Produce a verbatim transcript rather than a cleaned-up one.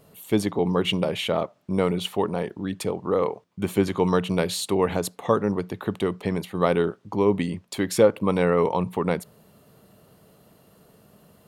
physical merchandise shop known as Fortnite Retail Row. The physical merchandise store has partnered with the crypto payments provider Globi to accept Monero on Fortnite's